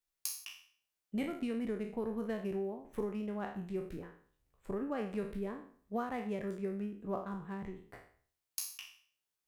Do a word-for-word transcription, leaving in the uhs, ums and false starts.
Nĩ rũthiomi rũrĩkũ rũhũthagĩrũo bũrũri-inĩ wa Ethiopia? Bũrũri wa Ethiopia waragia rũthiomi rwa Amharic.